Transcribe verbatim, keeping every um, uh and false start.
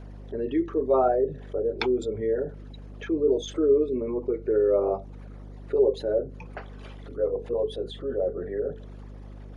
And they do provide, if I didn't lose them here, two little screws, and they look like they're uh, Phillips head. I'll grab a Phillips head screwdriver here.